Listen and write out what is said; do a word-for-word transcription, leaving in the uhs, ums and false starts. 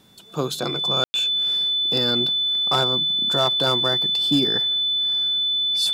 post on the clutch, and I have a drop down bracket here.